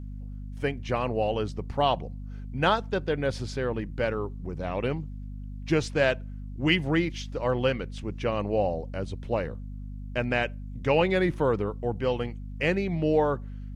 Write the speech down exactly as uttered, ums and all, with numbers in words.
think John Wall is the problem. Not that they're necessarily better without him, just that we've reached our limits with John Wall as a player, and that going any further or building any more